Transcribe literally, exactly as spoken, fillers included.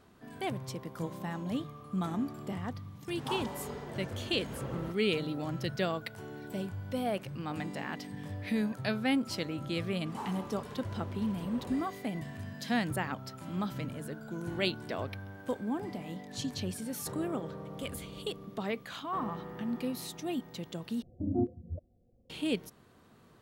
They're a typical family. Mum, Dad, three kids. The kids really want a dog. They beg Mum and Dad, who eventually give in and adopt a puppy named Muffin. Turns out, Muffin is a great dog. But one day, she chases a squirrel, gets hit by a car, and goes straight to doggy kids.